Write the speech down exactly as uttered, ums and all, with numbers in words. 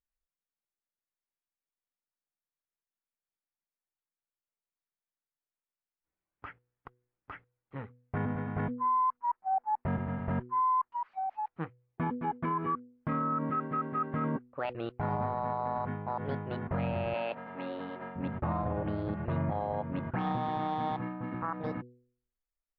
Quét mi o mi mi quét mi mi o mi mi o mi quét o mi